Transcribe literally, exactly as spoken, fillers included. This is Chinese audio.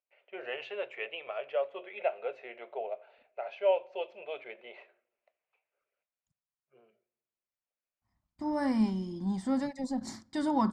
就人生的决定嘛，你只要做对一两个其实就够了，哪需要做这么多决定？嗯对，你说这个就是就是我